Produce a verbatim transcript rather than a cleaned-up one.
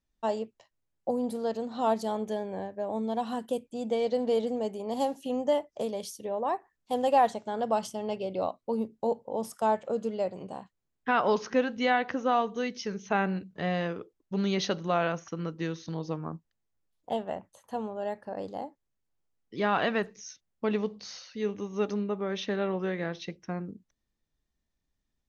sahip oyuncuların harcandığını ve onlara hak ettiği değerin verilmediğini hem filmde eleştiriyorlar hem de gerçekten de başlarına geliyor o, o Oscar ödüllerinde. Ha, Oscar'ı diğer kız aldığı için sen e, bunu yaşadılar aslında diyorsun o zaman. Evet, tam olarak öyle. Ya evet, Hollywood yıldızlarında böyle şeyler oluyor gerçekten.